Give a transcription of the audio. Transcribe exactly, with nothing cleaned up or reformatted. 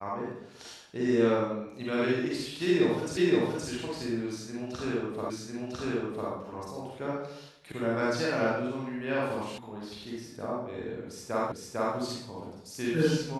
armée. Et euh, il m'avait expliqué, en fait, en fait je crois que c'est démontré, enfin, c'est démontré, enfin, pour l'instant en tout cas, que la matière elle a besoin de lumière, enfin, je sais qu'on l'expliquait, et cetera. Mais c'était impossible, en fait. C'est physiquement